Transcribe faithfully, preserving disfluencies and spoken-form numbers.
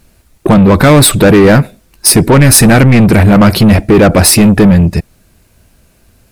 Cuando acaba su tarea, se pone a cenar mientras la máquina espera pacientemente.